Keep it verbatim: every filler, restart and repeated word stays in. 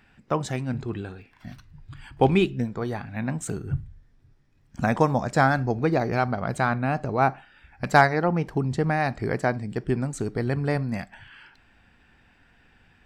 ต้องใช้เงินทุนเลยนะผมมีอีกหนึ่งตัวอย่างนะหนังสือหลายคนบอกอาจารย์ผมก็อยากจะทำแบบอาจารย์นะแต่ว่าอาจารย์ก็ต้องมีทุนใช่ไหมถืออาจารย์ถึงจะพิมพ์หนังสือเป็นเล่มๆเนี่ย